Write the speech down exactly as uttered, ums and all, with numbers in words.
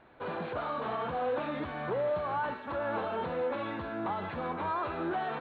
Oh, I swear, oh, come on, let's